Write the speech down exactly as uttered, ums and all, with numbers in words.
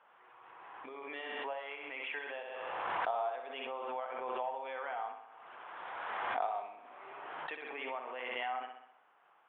movement, play, make sure that uh, everything goes goes all the way around. Um, typically you want to lay it down